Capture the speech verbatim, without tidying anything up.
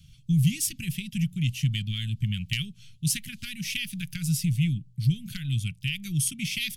O vice-prefeito de Curitiba, Eduardo Pimentel, o secretário-chefe da Casa Civil, João Carlos Ortega, o subchefe